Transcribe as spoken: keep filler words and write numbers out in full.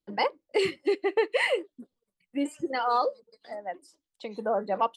Riskini al. Evet. Çünkü doğru cevap